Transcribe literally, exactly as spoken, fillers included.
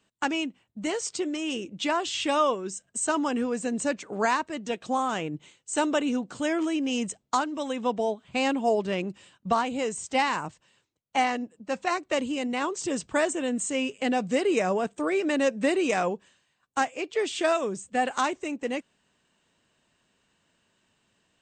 I mean, this to me just shows someone who is in such rapid decline, somebody who clearly needs unbelievable hand-holding by his staff. And the fact that he announced his presidency in a video, a three-minute video, uh, it just shows that I think the Knicks